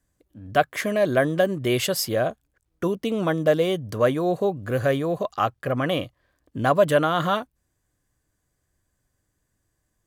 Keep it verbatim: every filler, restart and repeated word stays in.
दक्षिणलण्डन्देशस्य टूतिङ्मण्डले द्वयोः गृहयोः आक्रमणे नव जनाः